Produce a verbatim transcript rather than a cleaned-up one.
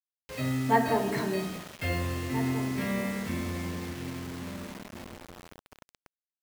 Let them come in.